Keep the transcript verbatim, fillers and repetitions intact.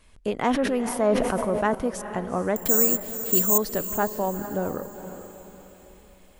In ensuring safe acrobatics and oratory, he holds the platform laurel.